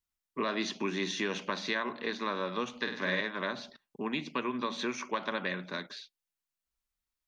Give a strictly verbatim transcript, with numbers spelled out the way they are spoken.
La disposició espacial és la de dos tetràedres units per un dels seus quatre vèrtexs.